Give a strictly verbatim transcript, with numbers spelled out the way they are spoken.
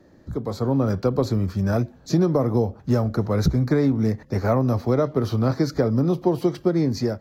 que pasaron a la etapa semifinal. Sin embargo, y aunque parezca increíble, dejaron afuera personajes que al menos por su experiencia